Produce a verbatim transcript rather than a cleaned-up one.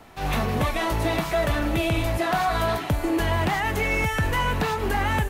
하나가 될 거랍니다. 말하지 않아도 난